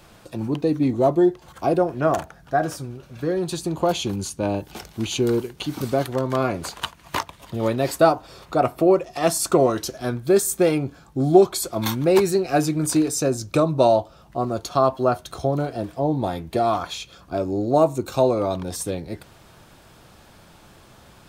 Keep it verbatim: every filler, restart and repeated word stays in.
And would they be rubber? I don't know. That is some very interesting questions that we should keep in the back of our minds. Anyway, next up, we've got a Ford Escort, and this thing looks amazing. As you can see, it says Gumball on the top left corner, and oh my gosh, I love the color on this thing. It